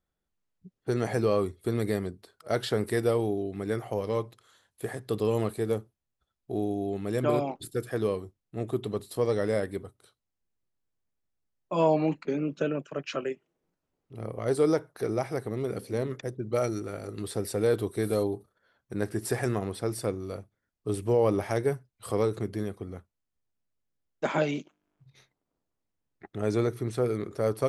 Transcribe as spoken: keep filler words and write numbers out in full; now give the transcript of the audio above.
فيلم حلو قوي، فيلم جامد، اكشن كده ومليان حوارات، في حتة دراما كده، ومليان بلوت اه تويستات حلوة قوي، ممكن تبقى تتفرج عليها يعجبك. اه ممكن انت اللي ما اتفرجتش عليه. وعايز اقول لك اللي احلى كمان من الافلام حتة بقى المسلسلات وكده، وانك تتسحل مع مسلسل اسبوع ولا حاجة يخرجك من الدنيا كلها. ده حقيقي. عايز اقول لك في مسلسل اتفرجت